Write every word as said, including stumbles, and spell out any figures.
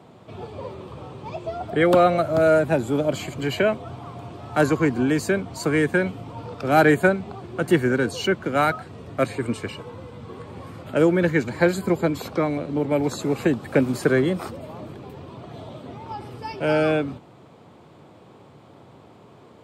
ايوا تهزو الارشيف نتاشا ازوخي دليسن صغيثن غاريثن اتيفدرات الشك غاك ارشيف نتاشا هذا هو من خيج الحاج تروح كنشكا نورمال وسي وحيد كانت مسرايين أه